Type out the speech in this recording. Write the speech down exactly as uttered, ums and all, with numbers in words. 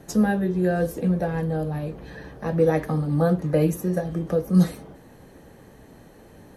to my videos, even though I know like I be like on a month basis, I be posting like